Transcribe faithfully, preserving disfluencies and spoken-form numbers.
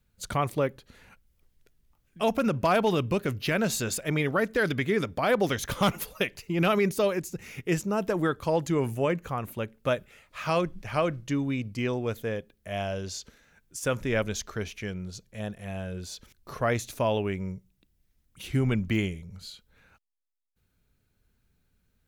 It's conflict. Open the Bible to the book of Genesis. I mean, right there at the beginning of the Bible, there's conflict. You know, I mean, so it's it's not that we're called to avoid conflict, but how how do we deal with it as Seventh-day Adventist Christians and as Christ-following human beings?